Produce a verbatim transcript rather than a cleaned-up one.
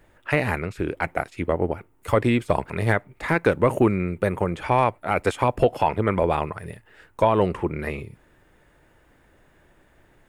ให้อ่านหนังสืออัตชีวประวัติข้อที่ยี่สิบสองนะครับถ้าเกิดว่าคุณเป็นคนชอบอาจจะชอบพกของที่มันเบาๆหน่อยเนี่ยก็ลงทุนใน